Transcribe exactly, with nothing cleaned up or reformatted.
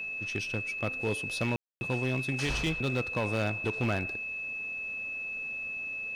Jeszcze w przypadku osób samotnie wychowujących dzieci dodatkowe dokumenty.